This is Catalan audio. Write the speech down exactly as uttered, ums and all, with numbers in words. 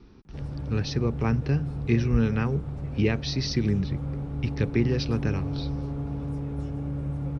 La seva planta és una nau i absis cilíndric i capelles laterals.